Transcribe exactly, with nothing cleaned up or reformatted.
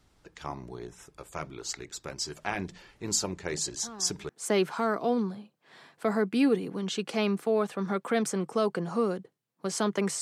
that come with a fabulously expensive and, in some cases, simply save her only, for her beauty when she came forth from her crimson cloak and hood was something